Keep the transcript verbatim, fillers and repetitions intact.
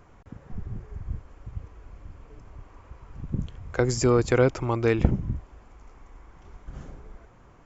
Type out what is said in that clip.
как сделать red модель